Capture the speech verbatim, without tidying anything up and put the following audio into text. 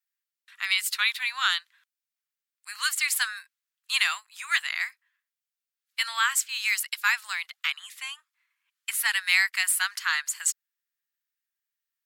I mean, it's twenty twenty-one. We've lived through some, you know, you were there. In the last few years, if I've learned anything, it's that America sometimes has